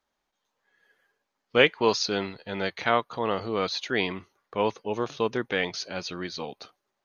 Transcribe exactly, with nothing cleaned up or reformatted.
Lake Wilson and the Kaukonahua Stream both overflowed their banks as a result.